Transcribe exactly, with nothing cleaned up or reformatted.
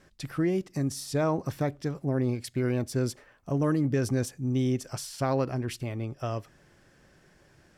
To create and sell effective learning experiences, a learning business needs a solid understanding of